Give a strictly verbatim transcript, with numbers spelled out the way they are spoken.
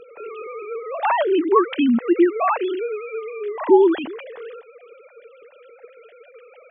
Finally working with your body. Cooling.